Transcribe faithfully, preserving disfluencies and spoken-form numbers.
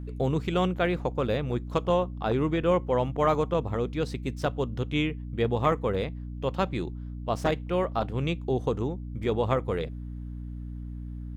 অনুশীলনকাৰীসকলে মুখ্যতঃ আয়ুৰ্বেদৰ পৰম্পৰাগত ভাৰতীয় চিকিৎসা পদ্ধতিৰ ব্যৱহাৰ কৰে, তথাপিও পাশ্চাত্যৰ আধুনিক ঔষধো ব্যৱহাৰ কৰে।